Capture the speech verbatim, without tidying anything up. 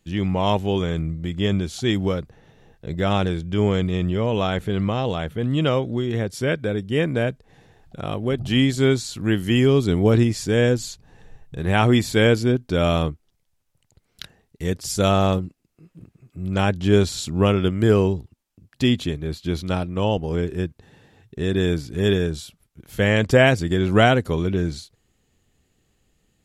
you marvel and begin to see what God is doing in your life and in my life. And, you know, we had said that again, that uh, what Jesus reveals and what he says and how he says it, uh, it's uh, not just run-of-the-mill teaching. It's just not normal. It, it it is it is fantastic. It is radical. It is